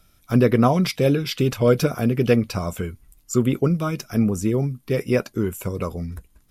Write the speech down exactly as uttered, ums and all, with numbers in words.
An der genauen Stelle steht heute eine Gedenktafel, sowie unweit ein Museum der Erdölförderung.